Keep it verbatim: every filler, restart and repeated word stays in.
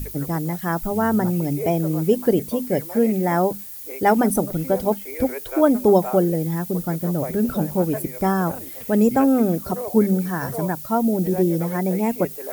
เหมือนกันนะคะเพราะว่ามันเหมือนเป็นวิกฤตที่เกิดขึ้นแล้วแล้วมันส่งผลกระทบทุกท่วนตัวคนเลยนะคะคุณกรกนกเรื่องของโควิด สิบเก้า วันนี้ต้องขอบคุณค่ะสำหรับข้อมูลดีๆนะคะในแง่กฎ